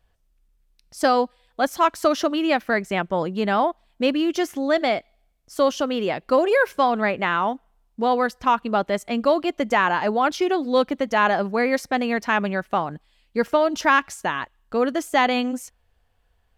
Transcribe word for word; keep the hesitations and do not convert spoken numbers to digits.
So let's talk social media, for example. You know, maybe you just limit social media. Go to your phone right now while we're talking about this and go get the data. I want you to look at the data of where you're spending your time on your phone. Your phone tracks that. Go to the settings,